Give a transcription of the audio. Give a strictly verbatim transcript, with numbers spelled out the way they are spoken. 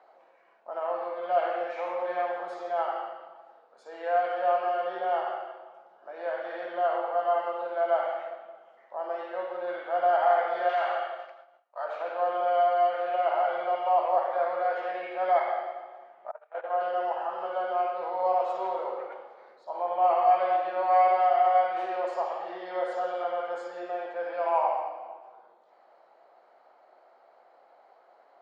ونعوذ بالله من شرور أنفسنا وسيئات أعمالنا، من يهده الله فلا مضل له ومن يضلل فلا هادي له، وأشهد أن لا إله إلا الله وحده لا شريك له، وأشهد أن محمدا عبده ورسوله صلى الله عليه وعلى آله وصحبه وسلم تسليما كثيرا.